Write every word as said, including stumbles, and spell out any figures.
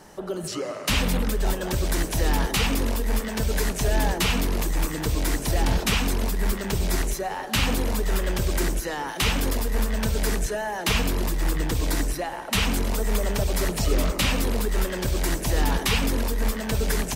I'm gonna die. I'm never gonna die. I'm never gonna die. I'm never gonna die. I'm never gonna die. I'm never gonna die. I'm never gonna die. I'm never gonna die. I'm never gonna die. I'm never gonna die.